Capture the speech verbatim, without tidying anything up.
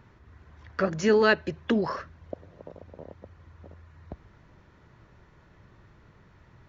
Как дела, петух?